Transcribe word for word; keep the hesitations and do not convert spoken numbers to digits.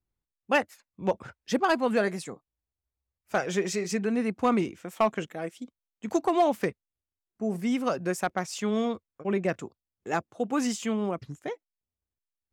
Bref, bon, j'ai pas répondu à la question. Enfin, j'ai, j'ai j'ai donné des points, mais il va falloir que je clarifie. Du coup, comment on fait pour vivre de sa passion pour les gâteaux? La proposition la plus faite,